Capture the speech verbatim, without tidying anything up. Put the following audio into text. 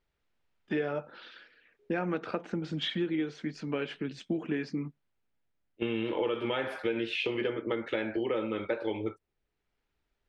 der ja aber trotzdem ein bisschen schwierig ist, wie zum Beispiel das Buch lesen. Mm, oder du meinst, wenn ich schon wieder mit meinem kleinen Bruder in meinem Bett rumhüpfe?